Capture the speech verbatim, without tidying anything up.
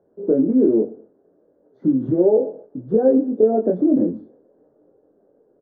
Sorprendido si yo ya disfruté de vacaciones.